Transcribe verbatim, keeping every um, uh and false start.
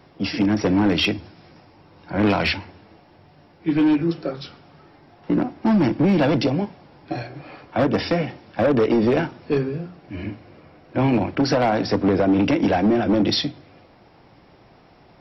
Il finance seulement les jeunes, avec l'argent. Il venait d'où cet argent? Non, non, mais lui, il avait diamant, ah, oui. Avec des fer, avec des E V A. E V A. Mmh. Donc, bon, tout ça là, c'est pour les Américains, il a mis la main dessus.